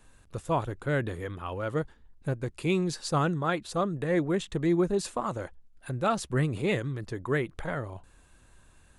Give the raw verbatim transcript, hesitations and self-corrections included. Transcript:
The thought occurred to him, however, that the king's son might some day wish to be with his father, and thus bring him into great peril.